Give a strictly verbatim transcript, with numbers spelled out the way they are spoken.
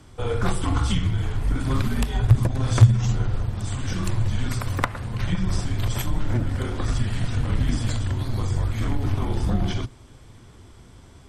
конструктивные предложения, сбалансированные, с учетом интересов бизнеса, инвестиционной привлекательности и взаимодействия с опытом. Первого, второго слова сейчас.